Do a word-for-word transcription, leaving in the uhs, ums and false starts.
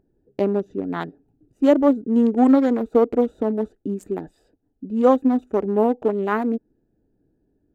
emocional. Siervos, ninguno de nosotros somos islas. Dios nos formó con la